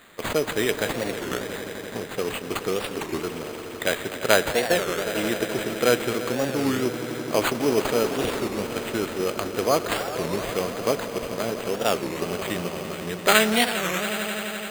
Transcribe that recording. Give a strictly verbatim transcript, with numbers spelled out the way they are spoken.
Це, це є якась маніпуляція. Ну, це особисто особисто видно. Якась фільтрація. І таку фільтрацію рекомендую. А особливо це дуже сильно працює з антивакс, тому що антивакс починається одразу з емоційного нагнітання.